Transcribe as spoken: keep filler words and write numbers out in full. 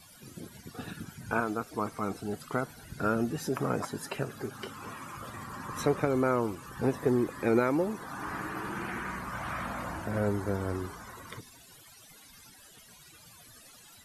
And that's my finds in its crab. And this is nice, it's Celtic. It's some kind of mound, and it's been enameled. And um,